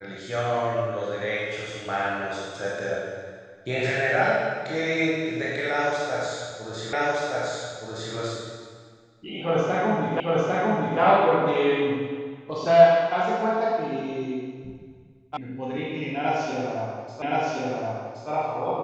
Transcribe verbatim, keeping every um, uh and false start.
religión, los derechos humanos, etcétera. Y en general, ¿qué, de qué lado estás, por decirlo, lado estás, por decirlo así? Híjole, está complicado, está complicado porque, mm, o sea, haz de cuenta que me podría inclinar hacia, estar hacia estar a favor,